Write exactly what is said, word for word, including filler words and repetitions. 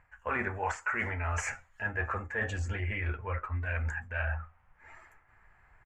Only the worst criminals and the contagiously ill were condemned there.